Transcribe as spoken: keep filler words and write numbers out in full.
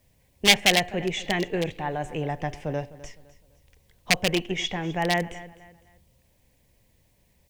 Ne feledd, hogy Isten őrt áll az életed fölött. Ha pedig Isten veled,